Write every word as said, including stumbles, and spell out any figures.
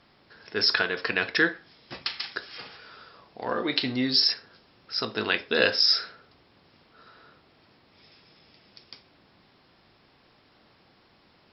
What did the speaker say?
this kind of connector, or we can use something like this.